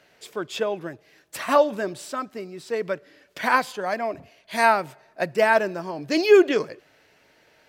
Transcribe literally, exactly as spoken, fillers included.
for children. Tell them something. You say, but Pastor, I don't have a dad in the home. Then you do it.